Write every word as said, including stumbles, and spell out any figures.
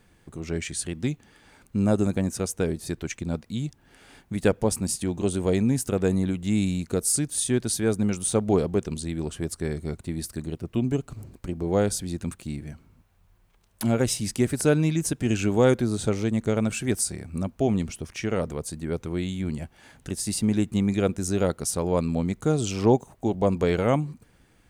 окружающей среды. Надо, наконец, расставить все точки над «и». Ведь опасности, угрозы войны, страдания людей и экоцид – все это связано между собой. Об этом заявила шведская активистка Грета Тунберг, прибывая с визитом в Киеве. А российские официальные лица переживают из-за сожжения Корана в Швеции. Напомним, что вчера, двадцать девятого июня, тридцатисемилетний мигрант из Ирака Салван Момика сжег Курбан-Байрам,